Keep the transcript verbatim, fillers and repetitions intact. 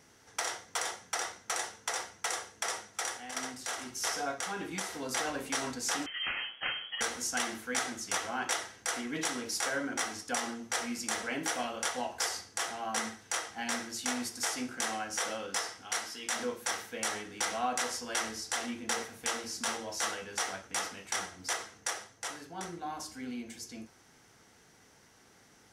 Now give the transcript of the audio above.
And it's uh, kind of useful as well if you want to sync at the same frequency, right? The original experiment was done using grandfather clocks um, and was used to synchronize those. Um, so you can do it for fairly large oscillators, and you can do it for fairly small oscillators like these metronomes. So there's one last really interesting